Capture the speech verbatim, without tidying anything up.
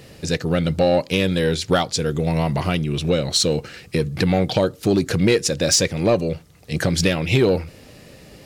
is that can run the ball, and there's routes that are going on behind you as well. So if Damone Clark fully commits at that second level and comes downhill,